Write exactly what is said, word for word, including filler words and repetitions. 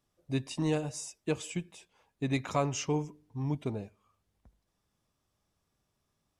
Des tignasse hirsutes et des crânes chauves moutonnèrent.